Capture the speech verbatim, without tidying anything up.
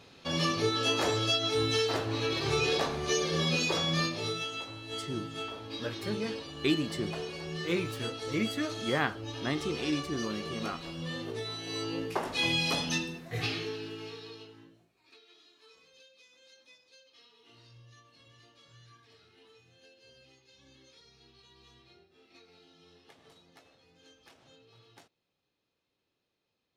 Two. Letter two, yeah? eighty-two. eighty-two. eighty-two? Yeah. nineteen eighty-two is when it came out.